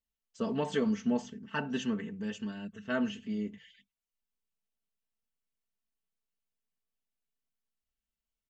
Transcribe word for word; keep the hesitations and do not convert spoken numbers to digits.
سواء مصري او مش مصري، محدش ما بيحبهاش، ما تفهمش في ايه.